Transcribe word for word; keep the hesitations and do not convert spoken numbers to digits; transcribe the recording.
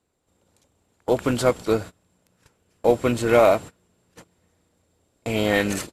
opens up the opens it up, and